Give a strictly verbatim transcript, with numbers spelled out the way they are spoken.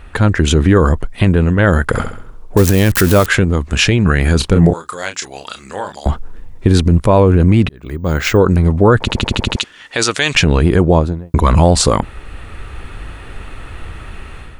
countries of Europe and in America, where the introduction of machinery has been more gradual and normal, it has been followed immediately by a shortening of work, as eventually it was in England also.